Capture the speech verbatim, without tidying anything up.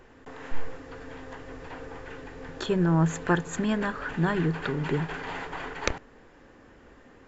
кино о спортсменах на ютубе